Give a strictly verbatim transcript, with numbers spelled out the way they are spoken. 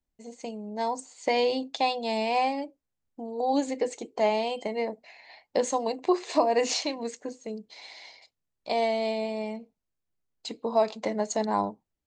Mas, assim, não sei quem é, músicas que tem, entendeu? Eu sou muito por fora de música, assim, eh, tipo rock internacional.